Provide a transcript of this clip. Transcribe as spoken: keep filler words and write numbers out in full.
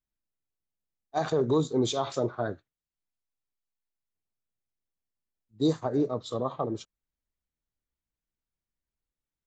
اخر جزء مش احسن حاجه. دي حقيقه بصراحه، انا مش